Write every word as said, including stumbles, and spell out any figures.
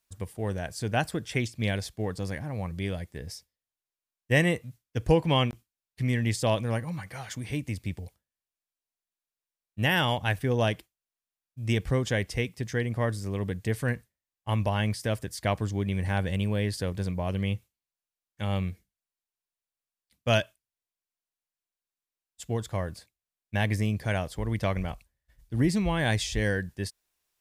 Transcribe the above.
before that. So that's what chased me out of sports. I was like, I don't want to be like this. Then it, the Pokemon community saw it and they're like, oh my gosh, we hate these people. Now I feel like the approach I take to trading cards is a little bit different. I'm buying stuff that scalpers wouldn't even have anyways, so it doesn't bother me. Um, but sports cards, magazine cutouts, what are we talking about? The reason why I shared this